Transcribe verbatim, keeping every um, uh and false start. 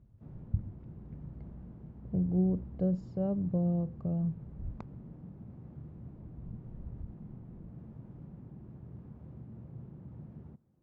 гутта собака.